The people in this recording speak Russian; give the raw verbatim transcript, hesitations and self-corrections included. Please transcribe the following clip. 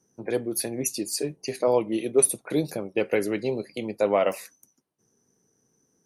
Требуются инвестиции, технологии и доступ к рынкам для производимых ими товаров.